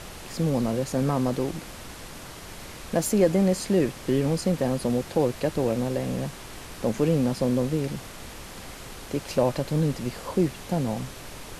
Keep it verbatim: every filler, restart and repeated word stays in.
sex månader sedan mamma dog. När C D:n är slut bryr hon sig inte ens om att torka tårarna längre. De får rinna som de vill. Det är klart att hon inte vill skjuta någon.